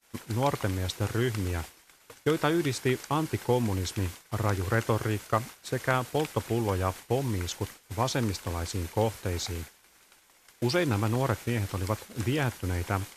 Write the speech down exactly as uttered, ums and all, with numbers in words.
nuorten miesten ryhmiä, joita yhdisti antikommunismi, raju retoriikka sekä polttopullo- ja pommi-iskut vasemmistolaisiin kohteisiin. Usein nämä nuoret miehet olivat viehättyneitä